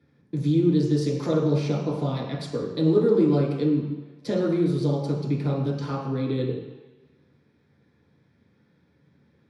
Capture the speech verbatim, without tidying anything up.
viewed as this incredible Shopify expert. And literally, like, in ten reviews was all it took to become the top rated